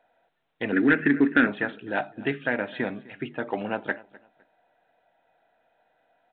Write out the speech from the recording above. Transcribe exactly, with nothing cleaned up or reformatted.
En algunas circunstancias, la deflagración es vista como un atractivo.